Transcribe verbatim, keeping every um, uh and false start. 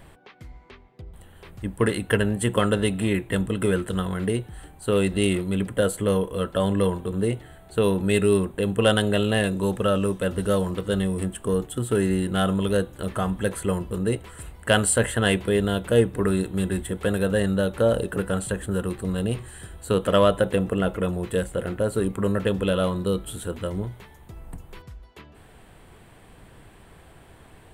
ఇప్పుడు ఇక్కడ నుంచి కొండ దిగి టెంపుల్కి వెళ్తున్నామండి. సో ఇది మిలిపిటాస్లో టౌన్లో ఉంటుంది. సో మీరు టెంపుల్ అనగానే గోపురాలు పెద్దగా ఉంటుందని ఊహించుకోవచ్చు. సో ఇది నార్మల్గా కాంప్లెక్స్లో ఉంటుంది. కన్స్ట్రక్షన్ అయిపోయినాక ఇప్పుడు మీరు చెప్పాను కదా ఇందాక ఇక్కడ కన్స్ట్రక్షన్ జరుగుతుందని. సో తర్వాత టెంపుల్ని అక్కడ మూవ్ చేస్తారంట. సో ఇప్పుడున్న టెంపుల్ ఎలా ఉందో చూసేద్దాము.